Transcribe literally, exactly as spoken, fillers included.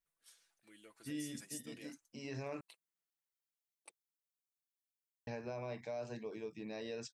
Muy loco esa, Y, esa y, historia. y, y ese man es la ama de casa y lo, y lo tiene ahí a las